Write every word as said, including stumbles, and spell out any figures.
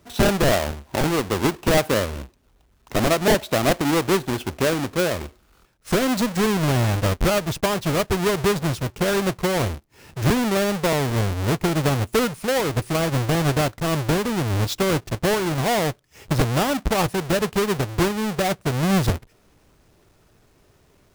Sendell, owner of the Root Cafe. Coming up next on Up in Your Business with Carrie McCoy. Friends of Dreamland are proud to sponsor Up in Your Business with Carrie McCoy. Dreamland Ballroom, located on the third floor of the flag and banner dot com building in the historic Teporian Hall, is a non-profit dedicated to bringing back the music,